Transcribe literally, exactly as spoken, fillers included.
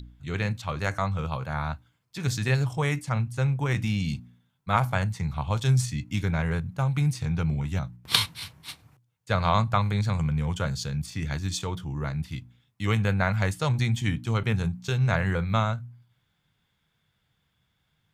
有点吵架刚和好的啊，这个时间是非常珍贵的，麻烦请好好珍惜一个男人当兵前的模样。讲好像当兵像什么扭转神器还是修图软体，以为你的男孩送进去就会变成真男人吗？